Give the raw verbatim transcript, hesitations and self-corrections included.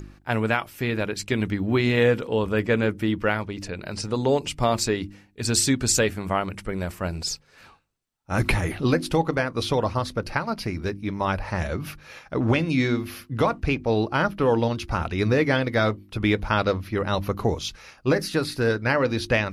and without fear that it's going to be weird or they're going to be browbeaten. And so the launch party is a super safe environment to bring their friends. Okay, let's talk about the sort of hospitality that you might have when you've got people after a launch party and they're going to go to be a part of your Alpha course. Let's just uh, narrow this down